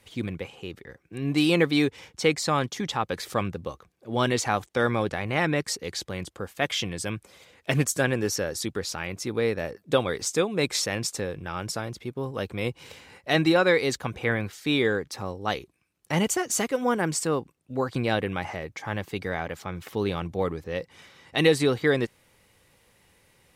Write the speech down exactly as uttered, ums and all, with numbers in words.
human behavior. The interview takes on two topics from the book. One is how thermodynamics explains perfectionism, and it's done in this uh, super sciencey way that, don't worry, it still makes sense to non-science people like me. And the other is comparing fear to light. And it's that second one I'm still working out in my head, trying to figure out if I'm fully on board with it. And as you'll hear in the